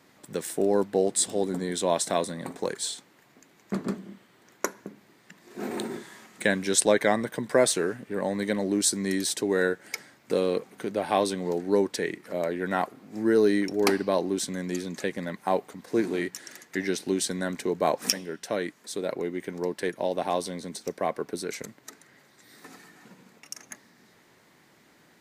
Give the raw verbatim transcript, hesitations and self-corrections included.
the four bolts holding the exhaust housing in place. Again, just like on the compressor, you're only going to loosen these to where the the housing will rotate. Uh, you're not really worried about loosening these and taking them out completely. You're just loosening them to about finger tight, so that way we can rotate all the housings into the proper position.